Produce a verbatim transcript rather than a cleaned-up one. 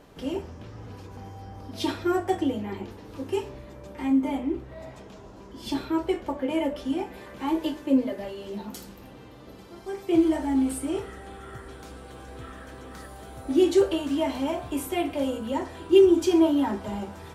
Okay, यहाँ तक लेना है। ओके, एंड देन यहाँ पे पकड़े रखिए एंड एक पिन लगाइए यहाँ। और पिन लगाने से ये जो एरिया है, इस साइड का एरिया, ये नीचे नहीं आता है।